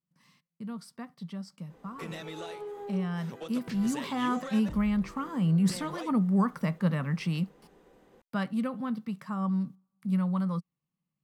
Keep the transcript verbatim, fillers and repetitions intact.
You don't expect to just get by. And if you have a grand trine, you certainly want to work that good energy, but you don't want to become, you know, one of those